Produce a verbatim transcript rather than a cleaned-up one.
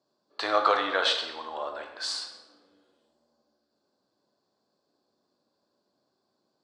手がかりらしきものはないんです。